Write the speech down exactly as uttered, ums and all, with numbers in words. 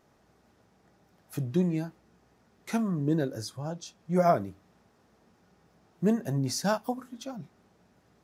في الدنيا كم من الأزواج يعاني من النساء أو الرجال،